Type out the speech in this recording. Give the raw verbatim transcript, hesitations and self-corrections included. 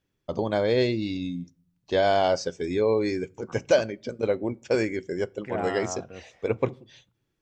mató una vez y ya se fedió y después te estaban echando la culpa de que fediaste el Mordekaiser. Claro. Pero es por-